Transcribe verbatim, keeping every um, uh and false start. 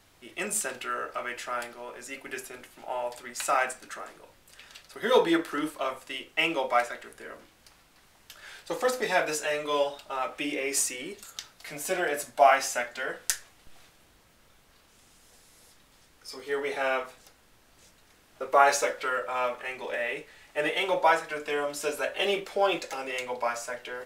the incenter of a triangle is equidistant from all three sides of the triangle. So here will be a proof of the angle bisector theorem. So first we have this angle uh, B A C. Consider its bisector. So here we have the bisector of angle A. And the angle bisector theorem says that any point on the angle bisector